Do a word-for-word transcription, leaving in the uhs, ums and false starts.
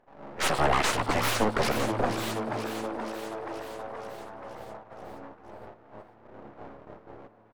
Je relâche la pression que je vous pose.